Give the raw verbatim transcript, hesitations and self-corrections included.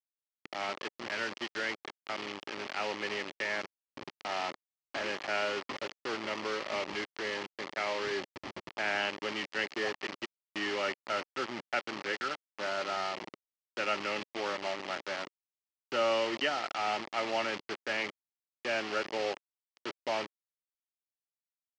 Um, it's an energy drink. It comes in an aluminum can, um, and it has a certain number of nutrients and calories. And when you drink it, it gives you like a certain pep and vigor that um, that I'm known for among my fans. So yeah, um, I wanted to thank again Red Bull for sponsoring